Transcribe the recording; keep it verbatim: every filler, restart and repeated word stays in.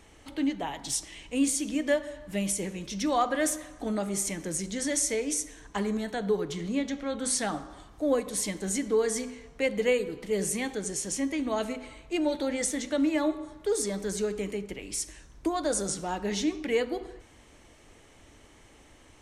oportunidades. Em seguida, vem servente de obras, com novecentos e dezesseis, alimentador de linha de produção, com oitocentos e doze, pedreiro, trezentos e sessenta e nove e motorista de caminhão, duzentos e oitenta e três. Todas as vagas de emprego